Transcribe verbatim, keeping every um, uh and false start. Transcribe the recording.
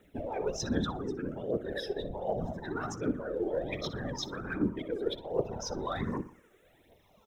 you know, I would say there's always been politics involved, and that's been part of the learning experience for them, because there's politics in life.